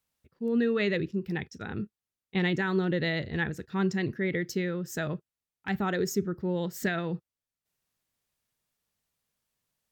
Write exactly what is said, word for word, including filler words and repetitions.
cool new way that we can connect to them. And I downloaded it, and I was a content creator too. So I thought it was super cool. So